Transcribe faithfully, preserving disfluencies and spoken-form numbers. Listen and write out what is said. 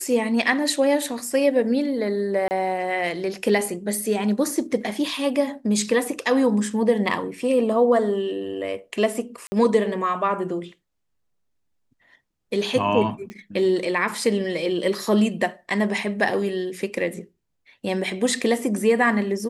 يعني انا شويه شخصيه بميل لل... للكلاسيك، بس يعني بص بتبقى في حاجه مش كلاسيك قوي ومش مودرن قوي، في اللي هو الكلاسيك مودرن مع بعض دول، الحته اه. دي، ال- العفش ال- ال- الخليط ده، انا بحب قوي الفكره دي. يعني ما بحبوش كلاسيك زياده عن